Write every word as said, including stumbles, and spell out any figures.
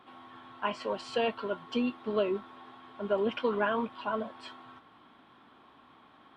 I saw a circle of deep blue and the little round planet.